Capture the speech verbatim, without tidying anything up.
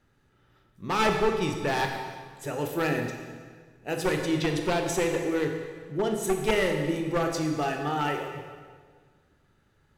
MyBookie's back. Tell a friend. That's right, D J's proud to say that we're once again being brought to you by My...